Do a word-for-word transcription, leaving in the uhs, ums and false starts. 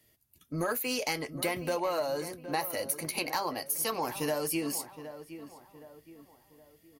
Murphy and Denboeur's methods contain elements similar to those used.